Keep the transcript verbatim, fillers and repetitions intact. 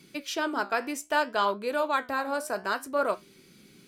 पेक्षा म्हाका दिसता गांवगिरो वाठार हो सदांच बरो.